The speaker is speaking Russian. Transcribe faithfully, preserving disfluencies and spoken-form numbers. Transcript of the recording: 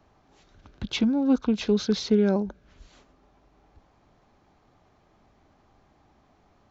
почему выключился сериал